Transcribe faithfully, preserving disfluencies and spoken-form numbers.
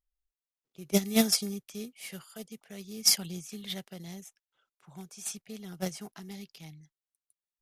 Les dernières unités furent redéployées sur les îles japonaises pour anticiper l'invasion américaine.